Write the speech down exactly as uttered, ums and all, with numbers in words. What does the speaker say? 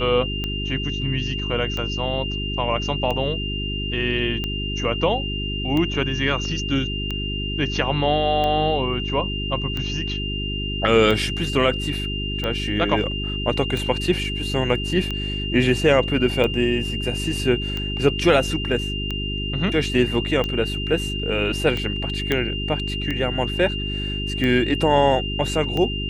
euh, tu écoutes une musique relaxante, enfin relaxante pardon, et tu attends, ou tu as des exercices de d'étirement, euh, tu vois, un peu plus physique. Euh, je suis plus dans l'actif. Tu vois, je suis D'accord. en tant que sportif, je suis plus dans l'actif et j'essaie un peu de faire des exercices. Euh, par exemple, tu vois la souplesse. Mm-hmm. Tu vois, je t'ai évoqué un peu la souplesse. Euh, ça, j'aime particuli- particulièrement le faire parce que étant ancien gros,